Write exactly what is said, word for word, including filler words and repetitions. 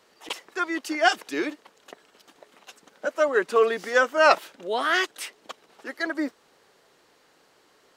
W T F, dude? I thought we were totally B F F. What? You're gonna be